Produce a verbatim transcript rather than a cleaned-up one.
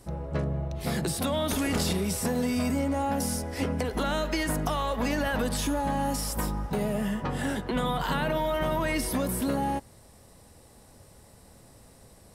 The storms we chase are leading us, and love is all we'll ever trust. Yeah, no, I don't wanna waste what's left.